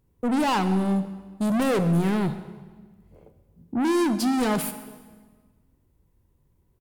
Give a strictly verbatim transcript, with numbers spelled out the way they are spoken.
lórí àwọn ilé mìíràn. Ní ìjiyàn